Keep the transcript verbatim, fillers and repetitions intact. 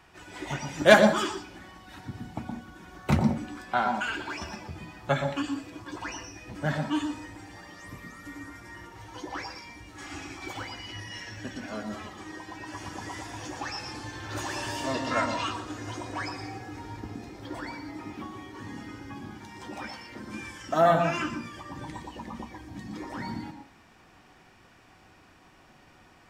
Eh. Ah. Ah. Ah. Ah.